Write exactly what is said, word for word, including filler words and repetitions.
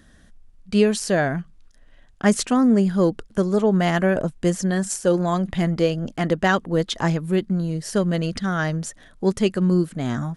Dear Sir, I strongly hope the little matter of business so long pending and about which I have written you so many times will take a move now,